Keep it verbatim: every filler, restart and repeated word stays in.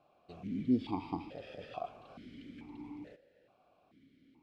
哈哈哈哈。